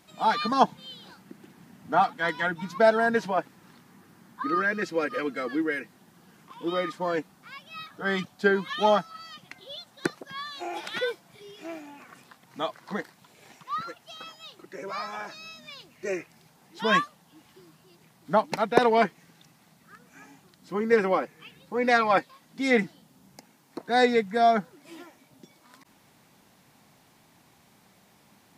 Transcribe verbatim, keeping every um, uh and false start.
All right, come on. No, gotta, gotta get your bat around this way. Get around this way. There we go. We ready. We ready to swing. Three, two, one. No, come here. Come here. There. Swing. No, not that way. Swing this way. Swing that way. Get him. There you go.